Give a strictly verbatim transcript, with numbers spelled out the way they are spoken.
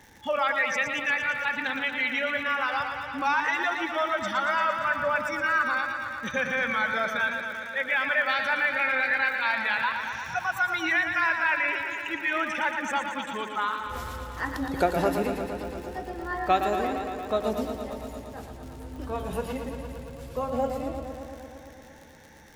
और आज ऐसे दिन आया था दिन हमने वीडियो में ना लगा मारे लोग की कोनो झगड़ा कंट्रोवर्सी ना है माधव सर एक हमारे भाषा में गण रगड़ा कहा जाला तो बस हम ये कहता नहीं कि व्यूज खातिर सब कुछ होता का कहा थी का था का था का कहा थी का था